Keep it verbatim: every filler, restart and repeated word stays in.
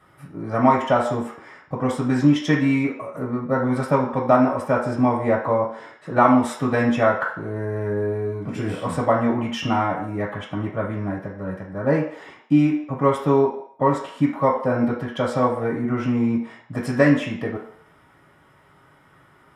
za moich czasów po prostu by zniszczyli, jakby został poddany ostracyzmowi jako lamus, studenciak, yy, osoba nieuliczna i jakaś tam nieprawilna i tak dalej, i tak dalej. I po prostu polski hip-hop, ten dotychczasowy i różni decydenci tego